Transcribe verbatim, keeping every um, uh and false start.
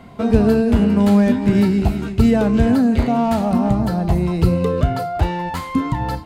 නොඇති යන කාලේ